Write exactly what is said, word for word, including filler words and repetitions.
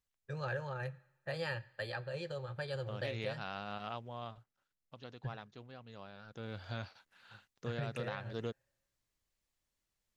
Đúng rồi, đúng rồi. Thế nha, tại vì ông gợi ý cho tôi mà phải cho tôi mượn Ờ thế tiền thì chứ. hả ông ờ, ông cho tôi qua làm chung với ông đi rồi ờ, tôi tôi ờ, tôi Ok làm rồi. tôi đưa